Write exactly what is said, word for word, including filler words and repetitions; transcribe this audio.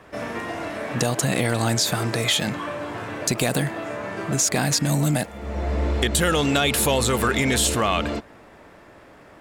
Delta Airlines Foundation. Together, the sky's no limit. Eternal night falls over Innistrad.